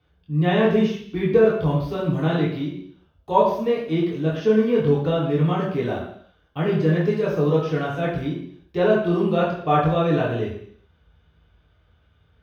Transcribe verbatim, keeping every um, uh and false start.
न्यायाधीश Peter Thompson म्हणाले की, कॉक्सने एक लक्षणीय धोका निर्माण केला आणि जनतेच्या संरक्षणासाठी त्याला तुरुंगात पाठवावे लागले.